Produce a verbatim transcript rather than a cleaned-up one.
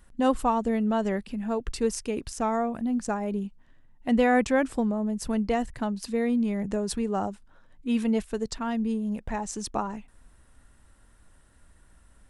No father and mother can hope to escape sorrow and anxiety, and there are dreadful moments when death comes very near those we love, even if for the time being it passes by.